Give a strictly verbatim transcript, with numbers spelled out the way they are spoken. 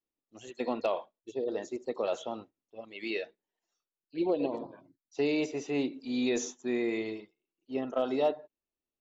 No sé si te he contado. Yo soy valencista de corazón toda mi vida. Y bueno, sí, sí, sí. Y este, y en realidad